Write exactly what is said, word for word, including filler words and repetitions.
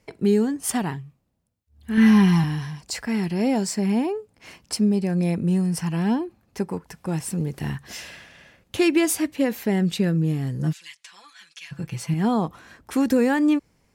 미운 사랑. 아, 추가열의 여수행, 진미령의 미운 사랑 두 곡 듣고 왔습니다. 케이비에스 해피 에프엠 주현미의 러브레터 함께하고 계세요. 구도연님